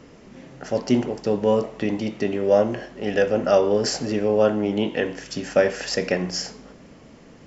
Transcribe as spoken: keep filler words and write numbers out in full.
fourteen October twenty twenty one, eleven hours, Zero one minute and fifty five Seconds.